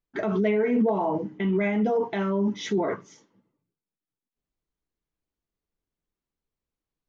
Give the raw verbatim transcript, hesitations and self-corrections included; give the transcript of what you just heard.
of Larry Wall and Randall L. Schwartz.